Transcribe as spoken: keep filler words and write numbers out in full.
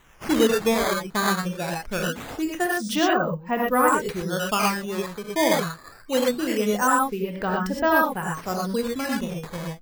She was very fond of that purse because Joe had brought it to her five years before, when he and Alfie had gone to Belfast on Whit Monday for it.